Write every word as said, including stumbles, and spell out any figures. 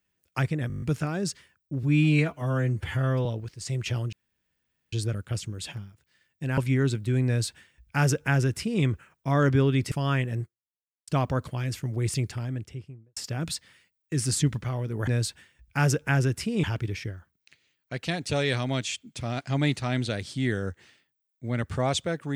I can empathize. We are in parallel with the same challenges that our customers have. And twelve years of doing this as, as a team, our ability to find and stop our clients from wasting time and taking steps is the superpower that we're in this as, as a team, happy to share. I can't tell you how much time, how many times I hear when a prospect